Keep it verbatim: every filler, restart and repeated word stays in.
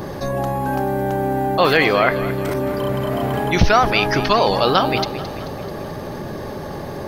Oh, there you are. You found me, Kupo. Allow me to...